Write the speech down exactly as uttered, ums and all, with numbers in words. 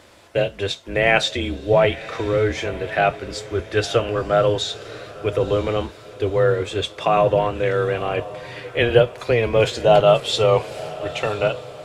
that just nasty white corrosion that happens with dissimilar metals with aluminum, to where it was just piled on there, and I ended up cleaning most of that up, so returned that